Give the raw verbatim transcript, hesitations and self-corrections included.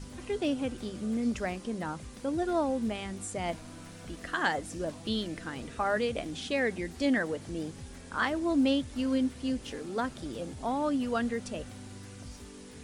After they had eaten and drank enough, the little old man said, "Because you have been kind-hearted and shared your dinner with me, I will make you in future lucky in all you undertake."